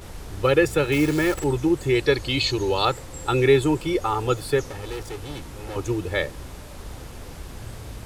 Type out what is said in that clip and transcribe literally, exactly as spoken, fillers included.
برصغیر میں اردو تھیٹر کی شروعات انگریزوں کی آمد سے پہلے سے ہی موجود ہے۔